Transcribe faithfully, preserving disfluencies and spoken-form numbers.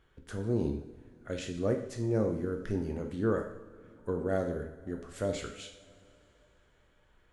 Colleen, I should like to know your opinion of Europe, or rather, your professor's.